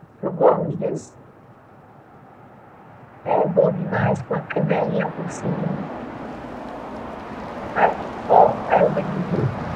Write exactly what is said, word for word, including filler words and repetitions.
É bom demais porque daí eu consigo. É bom, é bom.